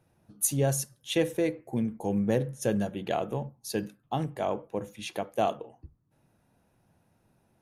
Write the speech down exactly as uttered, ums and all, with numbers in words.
Funkcias ĉefe kun komerca navigado, sed ankaŭ por fiŝkaptado.